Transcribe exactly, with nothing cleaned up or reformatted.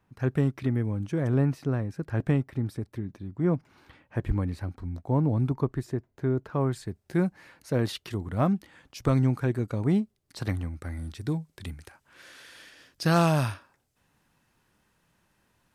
달팽이 크림의 원조 엘렌실라에서 달팽이 크림 세트를 드리고요. 해피머니 상품권, 원두커피 세트, 타월 세트, 쌀 십 킬로그램, 주방용 칼과 가위, 차량용 방향지도 드립니다. 자,